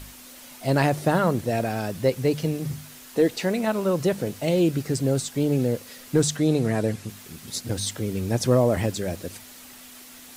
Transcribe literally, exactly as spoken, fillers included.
And I have found that uh, they, they can, they're turning out a little different. A, because no screening, no screening rather, no screening, that's where all our heads are at. The